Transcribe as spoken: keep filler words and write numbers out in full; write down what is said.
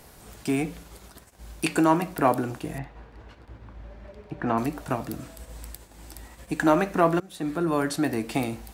कि economic problem क्या है। Economic problem economic problem simple words में देखें